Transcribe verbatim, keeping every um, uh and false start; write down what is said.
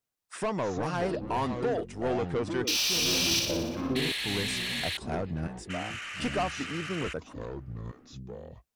From a ride on Bolt roller coaster, bliss at Cloud nine Spa. Kick off the evening with a Cloud nine Spa.